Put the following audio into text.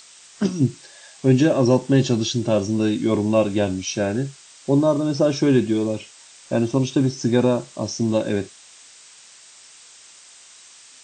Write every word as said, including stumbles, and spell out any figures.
Önce azaltmaya çalışın tarzında yorumlar gelmiş yani. Onlar da mesela şöyle diyorlar. Yani sonuçta bir sigara aslında evet